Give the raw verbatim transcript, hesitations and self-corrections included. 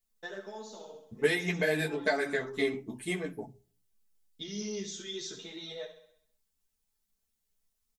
Breaking Bad é do cara que é o, quim, o químico? Isso, isso, que ele é.